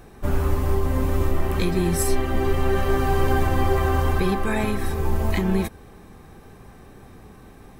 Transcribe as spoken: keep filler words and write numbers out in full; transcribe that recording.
It is be brave and live.